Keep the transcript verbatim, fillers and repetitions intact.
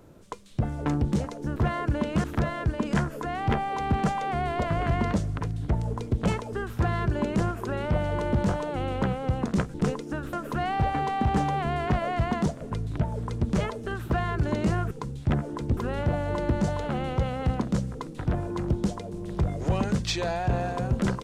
Child,